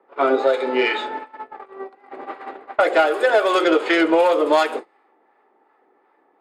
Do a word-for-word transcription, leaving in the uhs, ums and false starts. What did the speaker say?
phones they can use. Okay, we're going to have a look at a few more of the microphones.